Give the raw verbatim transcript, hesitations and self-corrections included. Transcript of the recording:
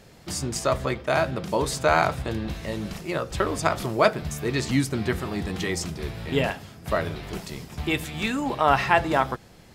and stuff like that, and the bow staff, and and you know, turtles have some weapons. They just use them differently than Jason did in yeah. Friday the thirteenth. If you uh, had the opportunity